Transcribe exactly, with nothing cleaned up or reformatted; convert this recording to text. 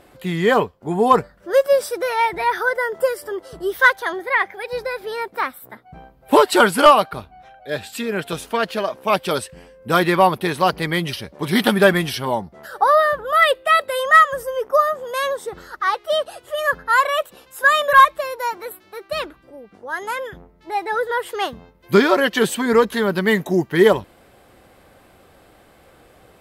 Ti jel? Govor. Vidiš da je, da je hodam testom i faćam zrak, vidiš da je fina testa. Faćaš zraka? E, sine, što si faćala, faćala si. Daj daj vamo te zlatne menđuše. Podvita mi daj menđuše vamo. Ovo moj tata i mama su mi kupili menđuše, a ti fino, a rec svojim roditeljima da, da, da tebi kupu, a ne da, da uzmaš meni. Da ja rečem svojim roditeljima da meni kupe, jel?